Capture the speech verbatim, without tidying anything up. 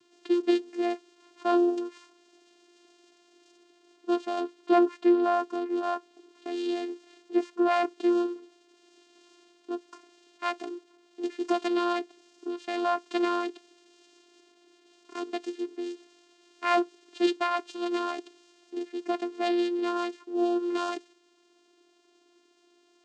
If you got a night, we'll fill up tonight. I'll bet if you be out, cheap bachelor night. If you got a very nice warm night.